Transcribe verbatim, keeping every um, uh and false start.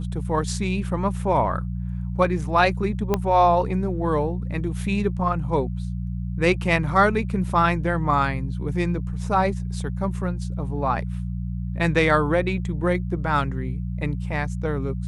to foresee from afar what is likely to befall in the world and to feed upon hopes, they can hardly confine their minds within the precise circumference of life, and they are ready to break the boundary and cast their looks